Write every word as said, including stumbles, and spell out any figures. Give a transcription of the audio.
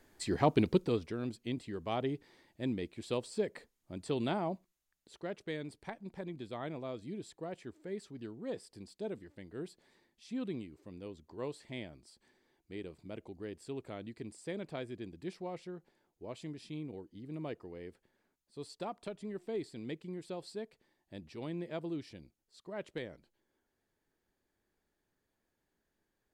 So you're helping to put those germs into your body and make yourself sick. Until now, ScratchBand's patent-pending design allows you to scratch your face with your wrist instead of your fingers, shielding you from those gross hands. Made of medical-grade silicone, you can sanitize it in the dishwasher, washing machine, or even a microwave. So stop touching your face and making yourself sick and join the evolution. ScratchBand.